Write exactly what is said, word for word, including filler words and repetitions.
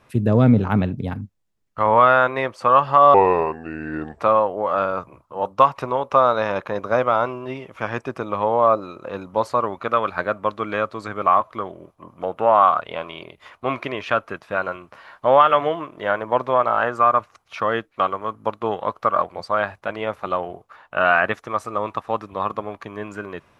في دوام العمل يعني. هو يعني بصراحة انت و- آه، وضحت نقطة هي كانت غايبة عني في حتة اللي هو ال- البصر وكده، والحاجات برضو اللي هي تذهب العقل، والموضوع يعني ممكن يشتت فعلا. هو على العموم يعني برضو أنا عايز أعرف شوية معلومات برضو أكتر أو نصايح تانية. فلو آه، عرفت مثلا لو أنت فاضي النهاردة ممكن ننزل